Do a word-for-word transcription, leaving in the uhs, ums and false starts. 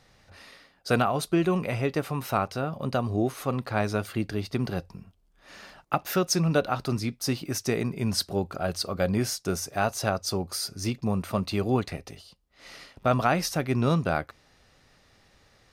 Seine Ausbildung erhält er vom Vater und am Hof von Kaiser Friedrich der Dritte. Ab vierzehnhundertachtundsiebzig ist er in Innsbruck als Organist des Erzherzogs Sigmund von Tirol tätig. Beim Reichstag in Nürnberg